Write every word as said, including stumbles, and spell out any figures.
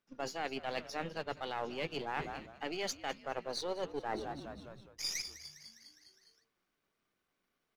besavi d'Alexandre de Palau i Aguilar, havia estat per Besó de Toralla.